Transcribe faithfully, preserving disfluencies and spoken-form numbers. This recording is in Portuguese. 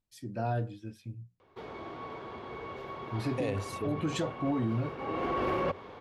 cidades, assim. Você tem É, sim. pontos de apoio, né?